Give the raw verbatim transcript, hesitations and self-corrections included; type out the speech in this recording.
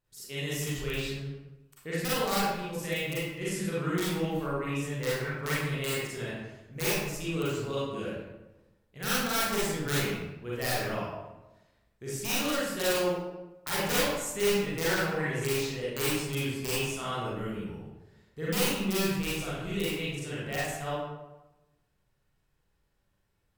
in this situation. There's still a lot of people saying that this is a rookie rule for a reason. They're going to bring him in. It's going to make the Steelers look good. And I'm not disagreeing with that at all. The Steelers, though, I don't think that they're an organization that makes news based on the Rooney Rule. They're making news based on who they think is going to best help